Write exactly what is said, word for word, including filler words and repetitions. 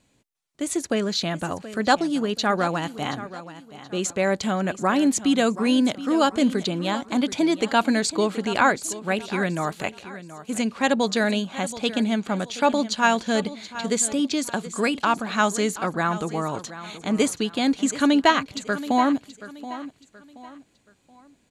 This is Wayla Shambo for W H R O F M. Bass baritone Ryan Speedo Green grew up in Virginia and attended the Governor School for the Arts right here in Norfolk. His incredible journey has taken him from a troubled childhood to the stages of great opera houses around the world. And this weekend, he's coming back to perform